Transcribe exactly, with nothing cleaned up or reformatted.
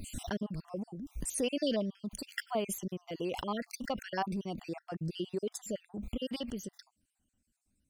ಅನುಭವವು ಸೇನರನ್ನು ಚಿಕ್ಕ ವಯಸ್ಸಿನಿಂದಲೇ ಆರ್ಥಿಕ ಪರಾಧೀನತೆಯ ಬಗ್ಗೆ ಯೋಚಿಸಲು ಪ್ರೇರೇಪಿಸಿತು.